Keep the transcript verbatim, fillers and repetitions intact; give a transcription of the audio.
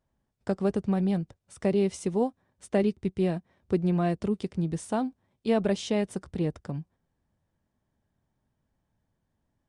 Как в этот момент, скорее всего, старик Пипеа поднимает руки к небесам и обращается к предкам.